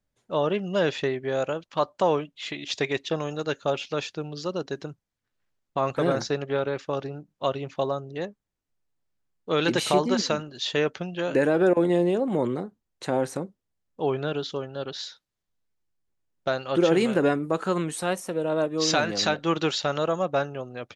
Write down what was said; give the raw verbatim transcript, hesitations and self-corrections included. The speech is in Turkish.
Arayayım da Efe'yi bir ara. Hatta o şey, işte geçen oyunda da karşılaştığımızda da dedim. Kanka ben He. seni bir ara Efe arayayım, arayayım falan diye. Öyle E bir de şey kaldı değil mi? sen şey yapınca Beraber oynayalım mı onunla? Çağırsam. oynarız oynarız. Ben Dur açım arayayım da ya. ben bakalım müsaitse beraber bir oyun Sen oynayalım. sen dur dur sen arama ben yolunu yapayım.